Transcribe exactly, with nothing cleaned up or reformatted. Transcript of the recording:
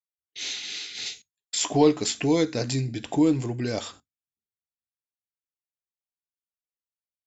сколько стоит один биткоин в рублях